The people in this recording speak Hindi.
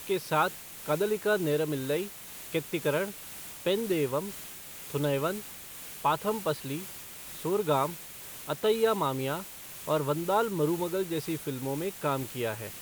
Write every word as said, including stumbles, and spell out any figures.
के साथ कदलिका नेरमिल्लई, केत्तिकरण, पेन देवम, थुनैवन, पाथम पसली, सोरगाम, अथय्या मामिया और वंदाल मरूमगल जैसी फिल्मों में काम किया है।